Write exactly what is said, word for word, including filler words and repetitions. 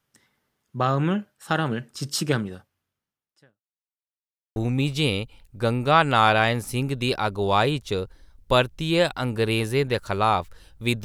마음을 사람을 지치게 합니다. भूमिजें गंगा नारायण सिंह दी अगुआई च परतियै अंग्रेजें दे खलाफ